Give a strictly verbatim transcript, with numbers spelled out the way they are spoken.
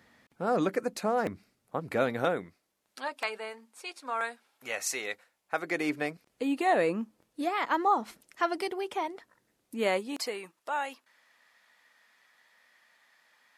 Oh, look at the time. I'm going home. OK then. See you tomorrow. Yeah, see you. Have a good evening. Are you going? Yeah, I'm off. Have a good weekend. Yeah, you too. Bye.